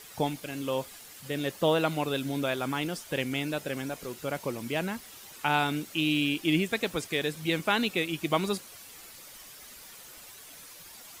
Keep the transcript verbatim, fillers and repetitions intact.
cómprenlo, denle todo el amor del mundo a El Amainos, tremenda, tremenda productora colombiana. Um, y, y dijiste que pues que eres bien fan y que, y que vamos a